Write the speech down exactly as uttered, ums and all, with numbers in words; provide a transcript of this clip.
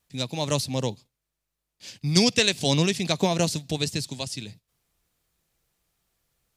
fiindcă acum vreau să mă rog. Nu telefonului, fiindcă acum vreau să vă povestesc cu Vasile.